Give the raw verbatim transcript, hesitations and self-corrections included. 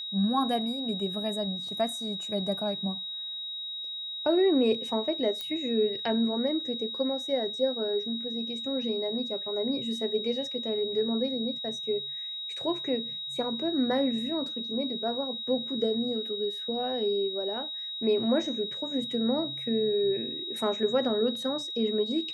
moins d'amis, mais des vrais amis. Je sais pas si tu vas être d'accord avec moi. Ah oui, mais enfin, en fait, là-dessus, je... avant même que tu aies commencé à dire euh, je me pose des questions, j'ai une amie qui a plein d'amis, je savais déjà ce que tu allais me demander limite parce que je trouve que c'est un peu mal vu, entre guillemets, de ne pas avoir beaucoup d'amis autour de soi et voilà. Mais moi, je le trouve justement que. Enfin, je le vois dans l'autre sens et je me dis